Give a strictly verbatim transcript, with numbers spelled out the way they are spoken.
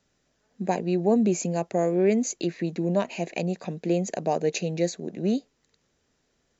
but we won't be Singaporeans if we do not have any complaints about the changes would we